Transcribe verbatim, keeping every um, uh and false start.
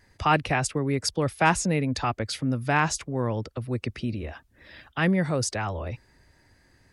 podcast where we explore fascinating topics from the vast world of Wikipedia. I'm your host, Alloy.